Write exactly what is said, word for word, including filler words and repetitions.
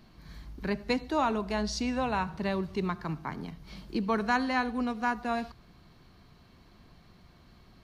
respecto a lo que han sido las tres últimas campañas. Y por darles algunos datos